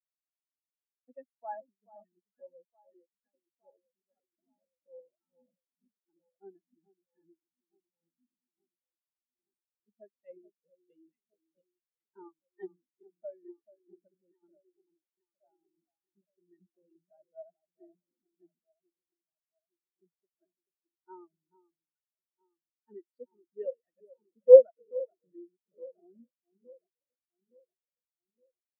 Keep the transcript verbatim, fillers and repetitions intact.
I guess why I think the school is really because they were being um and it's so incredibly kind of um incrementally diverse and, and, and different um and it's just really I guess it's all that it's all that means to go on.